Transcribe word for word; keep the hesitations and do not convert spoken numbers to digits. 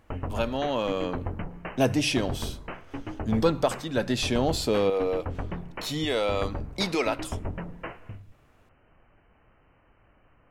vraiment euh, la déchéance. Une bonne partie de la déchéance euh, qui euh, idolâtre